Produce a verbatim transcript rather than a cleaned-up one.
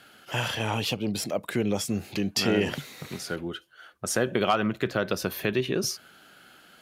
Ach ja, ich habe den ein bisschen abkühlen lassen, den Tee. Ja, das ist ja gut. Marcel hat mir gerade mitgeteilt, dass er fertig ist.